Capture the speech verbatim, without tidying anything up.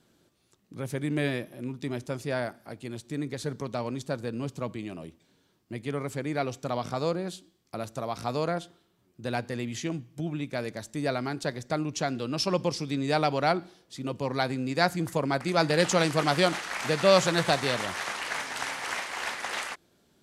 referirme en última instancia a quienes tienen que ser protagonistas de nuestra opinión hoy. Me quiero referir a los trabajadores, a las trabajadoras de la televisión pública de Castilla-La Mancha que están luchando no solo por su dignidad laboral, sino por la dignidad informativa, el derecho a la información de todos en esta tierra.